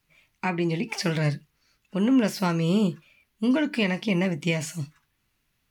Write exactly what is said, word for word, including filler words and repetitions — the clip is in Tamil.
அப்படின்னு சொல்லி சொல்கிறாரு. ஒன்றும் இல்லை சுவாமி, உங்களுக்கு எனக்கு என்ன வித்தியாசம்?